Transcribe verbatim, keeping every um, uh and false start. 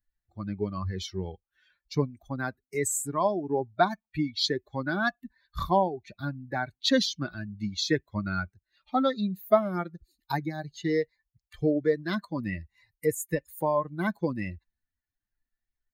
کنه گناهش رو. چون کند اصرار و بد پیشه کند، خاک اندر چشم اندیشه کند. حالا این فرد اگر که توبه نکنه، استغفار نکنه،